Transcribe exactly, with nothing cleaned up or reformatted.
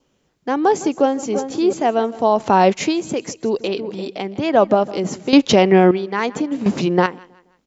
Number sequence is T seven four five three six two eight B and date of birth is fifth January nineteen fifty nine